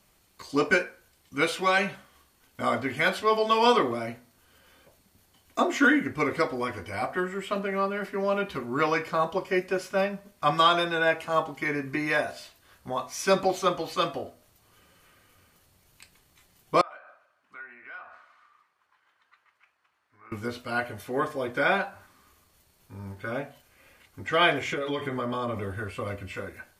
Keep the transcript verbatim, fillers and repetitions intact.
clip it this way. Now, if you can't swivel no other way, I'm sure you could put a couple like adapters or something on there if you wanted to really complicate this thing. I'm not into that complicated B S. I want simple, simple, simple. But, there you go. Move this back and forth like that. Okay. I'm trying to show, look at my monitor here so I can show you.